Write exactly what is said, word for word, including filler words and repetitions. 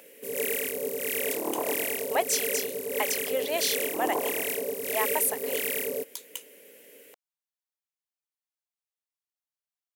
Maciji a cikin reshe mara kai ya fasa kai.